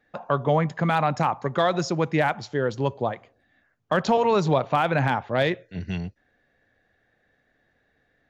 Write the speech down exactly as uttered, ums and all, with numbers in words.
are going to come out on top, regardless of what the atmosphere has looked like. Our total is what, five and a half, right? Mm-hmm.